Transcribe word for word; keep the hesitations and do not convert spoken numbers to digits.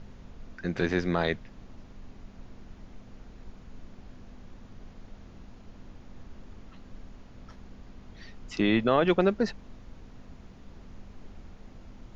Entonces Smite. Sí, no, yo cuando empecé